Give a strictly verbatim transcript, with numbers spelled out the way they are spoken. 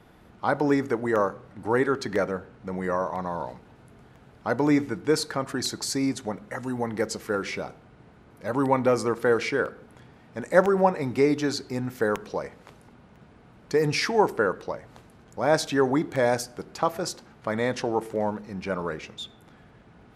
I believe that we are greater together than we are on our own. I believe that this country succeeds when everyone gets a fair shot. Everyone does their fair share, and everyone engages in fair play. To ensure fair play, last year we passed the toughest financial reform in generations.